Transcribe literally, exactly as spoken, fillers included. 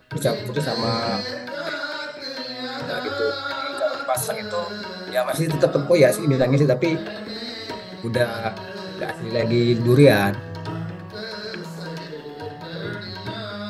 bisa putus sama nah gitu. Pasang itu ya masih tetap tempoyak sih bilangnya sih, tapi udah nggak asli lagi durian.